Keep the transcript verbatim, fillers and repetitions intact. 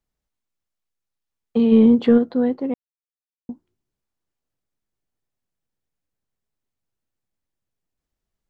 Eh, yo tuve teoría.